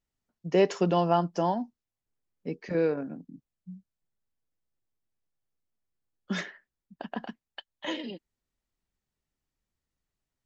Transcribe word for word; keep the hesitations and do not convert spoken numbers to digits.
d'être dans vingt ans et que...